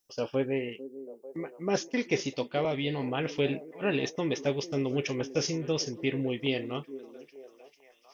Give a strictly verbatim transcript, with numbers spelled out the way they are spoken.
O sea, fue de, ma- más que el que si tocaba bien o mal, fue el, órale, esto me está gustando mucho, me está haciendo sentir muy bien, ¿no?